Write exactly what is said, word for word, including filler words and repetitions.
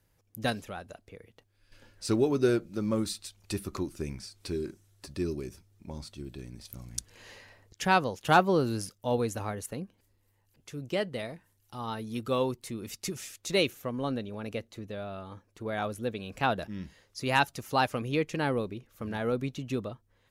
done throughout that period. So what were the, the most difficult things to, to deal with whilst you were doing this filming? Travel. Travel is always the hardest thing. To get there, uh, you go to, if to, if today from London, you want to get to the to where I was living in Cauda. Mm. So you have to fly from here to Nairobi, from Nairobi to Juba,